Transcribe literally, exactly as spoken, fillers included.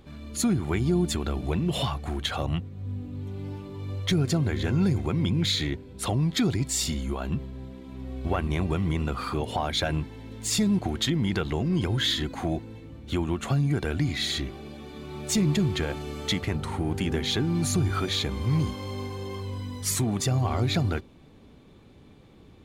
最为悠久的文化古城。浙江的人类文明史从这里起源，万年文明的荷花山，千古之谜的龙游石窟，犹如穿越的历史，见证着这片土地的深邃和神秘。溯江而上的